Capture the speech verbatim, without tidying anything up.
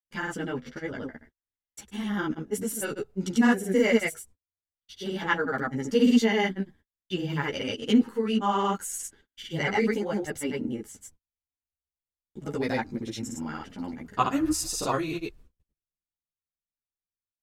Casanova trailer. Damn, this is so, in two thousand six, she had her representation, she had an inquiry box, she had everything what a website needs. The way back magicians is my option. Oh my God. I'm sorry.